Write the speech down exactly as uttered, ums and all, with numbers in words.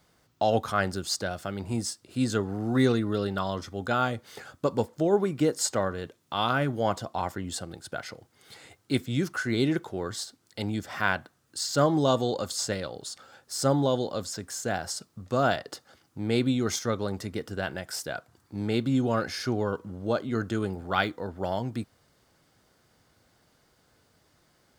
all kinds of stuff. I mean, he's he's a really, really knowledgeable guy. But before we get started, I want to offer you something special. If you've created a course and you've had some level of sales, some level of success, but maybe you're struggling to get to that next step. Maybe you aren't sure what you're doing right or wrong.